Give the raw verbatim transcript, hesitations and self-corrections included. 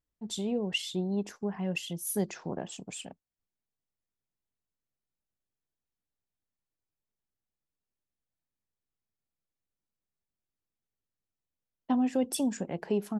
只有十一出，还有十四出的，是不是？他们说进水的可以放